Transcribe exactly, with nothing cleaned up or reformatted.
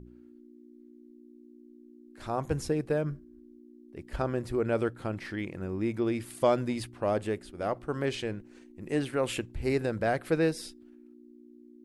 compensate them. They come into another country and illegally fund these projects without permission, and Israel should pay them back for this.